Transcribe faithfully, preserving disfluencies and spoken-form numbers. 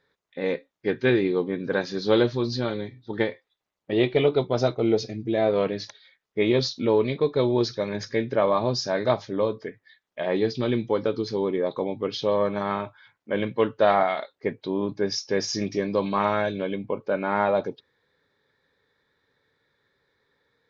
Eh, ¿qué te digo? Mientras eso le funcione, porque, oye, ¿qué es lo que pasa con los empleadores? Que ellos lo único que buscan es que el trabajo salga a flote. A ellos no le importa tu seguridad como persona, no le importa que tú te estés sintiendo mal, no le importa nada, que